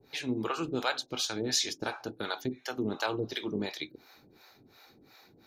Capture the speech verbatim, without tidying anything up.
Coneix nombrosos debats per saber si es tracta en efecte d'una taula trigonomètrica.